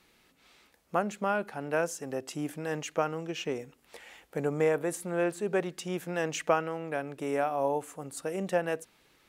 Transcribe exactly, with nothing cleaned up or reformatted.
Manchmal kann das in der tiefen Entspannung geschehen. Wenn du mehr wissen willst über die tiefen Entspannung, dann gehe auf unsere Internetseite